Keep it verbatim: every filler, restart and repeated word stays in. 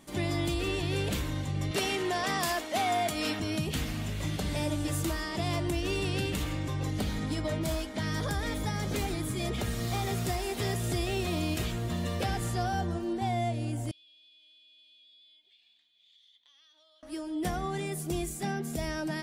You'll notice me sometime.